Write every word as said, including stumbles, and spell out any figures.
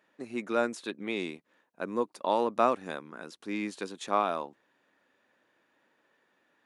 He glanced at me and looked all about him as pleased as a child.